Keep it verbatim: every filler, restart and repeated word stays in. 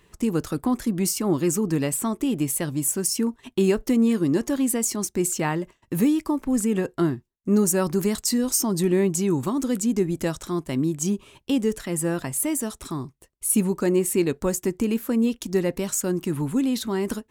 votre contribution au réseau de la santé et des services sociaux et obtenir une autorisation spéciale, veuillez composer le un. Nos heures d'ouverture sont du lundi au vendredi de huit heures trente à midi et de treize heures à seize heures trente. Si vous connaissez le poste téléphonique de la personne que vous voulez joindre,